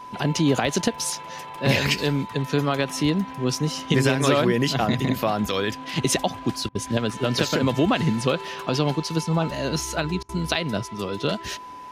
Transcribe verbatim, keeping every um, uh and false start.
Anti-Reisetipps äh, ja. im, im Filmmagazin, wo es nicht hingehen soll. Wir sagen euch, wo ihr nicht hinfahren sollt. Ist ja auch gut zu wissen, ne? Sonst hört man immer, wo man hin soll. Aber es ist auch mal gut zu wissen, wo man es am liebsten sein lassen sollte.